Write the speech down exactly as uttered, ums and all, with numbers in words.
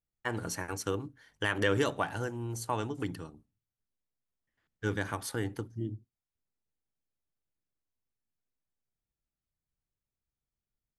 ăn ở sáng sớm làm đều hiệu quả hơn so với mức bình thường, từ việc học cho đến tập gym.